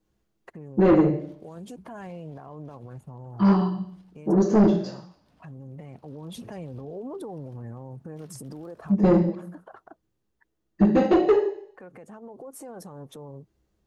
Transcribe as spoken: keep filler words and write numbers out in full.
그 네네. 원슈타인 나온다고 해서 아, 원스타일 좋죠. 예전에 봤는데 어, 원슈타인이 너무 좋은 거예요. 그래서 진짜 노래 다 부르고 네. 그렇게 해서 한번 꽂히면 저는 좀